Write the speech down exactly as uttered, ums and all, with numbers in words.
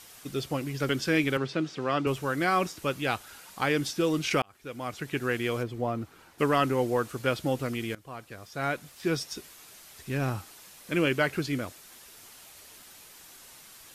at this point, because I've been saying it ever since the Rondos were announced. But yeah, I am still in shock that Monster Kid Radio has won the Rondo Award for Best Multimedia Podcast. That just, yeah. Anyway, back to his email.